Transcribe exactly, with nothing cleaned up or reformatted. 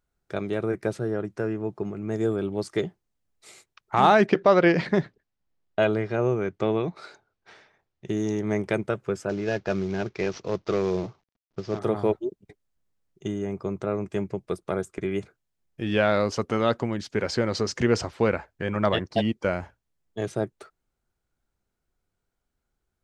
cambiar de casa y ahorita vivo como en medio del bosque, ¡Ay, qué padre! alejado de todo. Y me encanta pues salir a caminar, que es otro, pues otro Ajá. hobby, y encontrar un tiempo pues para escribir. Y ya, o sea, te da como inspiración, o sea, escribes afuera, en una Exacto. banquita. Exacto.